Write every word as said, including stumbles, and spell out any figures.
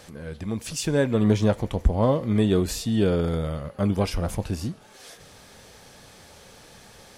euh, des mondes fictionnels dans l'imaginaire contemporain, mais il y a aussi euh, un ouvrage sur la fantaisie.